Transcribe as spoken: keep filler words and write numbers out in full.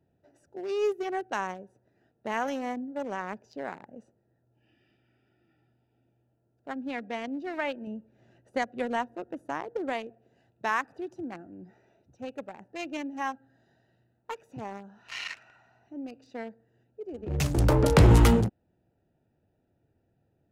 Squeeze the inner thighs. Belly in, relax your eyes. From here, bend your right knee. Step your left foot beside the right. Back through to mountain. Take a breath. Big inhale. Exhale. And make sure you do the exhale.